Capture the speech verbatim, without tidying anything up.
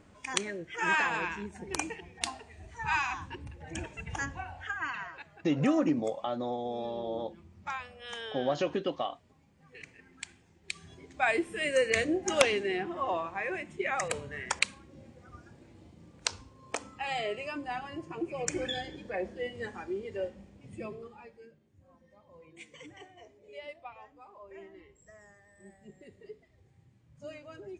也有辅导的基础。で料理もあのー、こう和食とか。百岁的人嘴呢，吼，还会跳舞呢。哎、欸，你敢知我们长寿村呢？一百岁呢，下面迄个上拢爱去包互因，你爱包包互因呢。所以阮迄